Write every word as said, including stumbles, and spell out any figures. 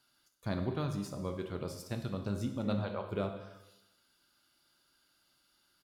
keine Mutter, sie ist aber virtuelle Assistentin und dann sieht man dann halt auch wieder,